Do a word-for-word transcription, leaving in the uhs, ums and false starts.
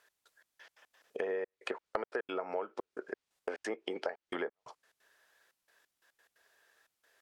eh, que justamente el amor pues, es intangible, ¿no?